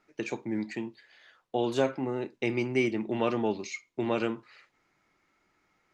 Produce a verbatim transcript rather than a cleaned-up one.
de çok mümkün. Olacak mı emin değilim. Umarım olur. Umarım